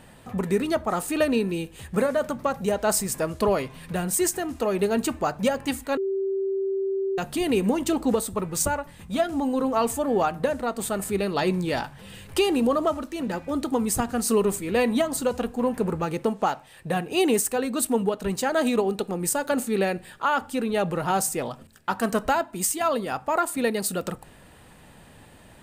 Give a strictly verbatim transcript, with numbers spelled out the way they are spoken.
Berdirinya para villain ini berada tepat di atas sistem Troy, dan sistem Troy dengan cepat diaktifkan. Kini muncul kubah super besar yang mengurung All For One dan ratusan villain lainnya. Kini Monoma bertindak untuk memisahkan seluruh villain yang sudah terkurung ke berbagai tempat, dan ini sekaligus membuat rencana Hiro untuk memisahkan villain akhirnya berhasil. Akan tetapi sialnya, para villain yang sudah terkurung